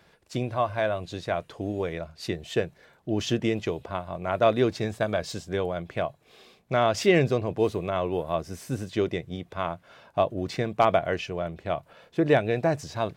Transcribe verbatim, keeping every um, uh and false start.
惊涛骇浪之下突围了险胜 百分之五十点九 拿到六千三百四十六万票。那现任总统波索纳洛是 百分之四十九点一 啊，五千八百二十万票，所以两个人大概只差